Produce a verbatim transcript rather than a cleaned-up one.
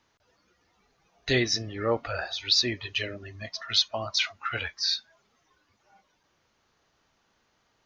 Days in Europa has received a generally mixed response from critics.